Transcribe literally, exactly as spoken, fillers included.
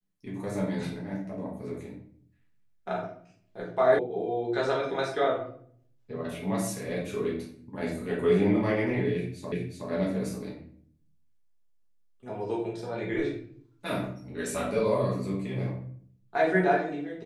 E pro casamento, né? Mas tá bom, fazer o quê? Ah, é par... o, o casamento começa que hora? Eu acho que umas sete, oito. Mas qualquer coisa a gente não vai nem na igreja. Só, só vai na festa daí. Não, ô louco, como que você vai na igreja? Ah, aniversário da Eló, vai fazer o quê, né? Ah, é verdade, aniversário.